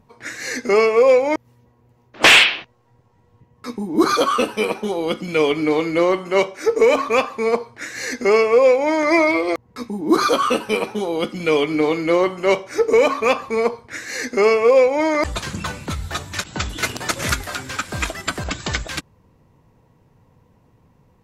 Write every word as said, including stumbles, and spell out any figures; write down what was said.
No, no, no, no. No, no, no, no.